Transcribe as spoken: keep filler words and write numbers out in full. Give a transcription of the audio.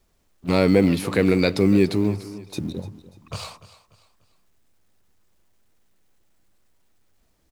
Ouais, même, il faut quand même l'anatomie et tout. C'est bizarre.